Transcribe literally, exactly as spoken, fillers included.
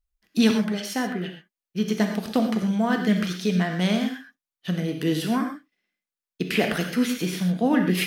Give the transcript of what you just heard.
irremplaçable. Il était important pour moi d'impliquer ma mère, j'en avais besoin. Et puis après tout, c'était son rôle de